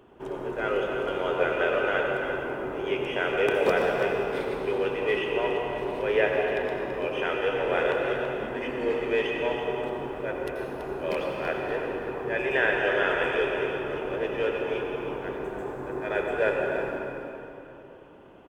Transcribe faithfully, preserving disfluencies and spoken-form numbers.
در روز مازندران از یک شنبه مبارزه اردیبهشت ماه باید چهارشنبه مبارزه اردیبهشت ماه و چهار ساعته دلیل انجام عملیات اشتباه جادی و تردد از